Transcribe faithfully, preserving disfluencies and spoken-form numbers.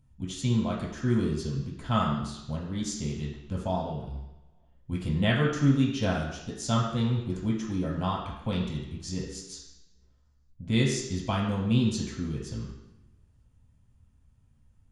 which seemed like a truism, becomes, when restated, the following. We can never truly judge that something with which we are not acquainted exists. This is by no means a truism.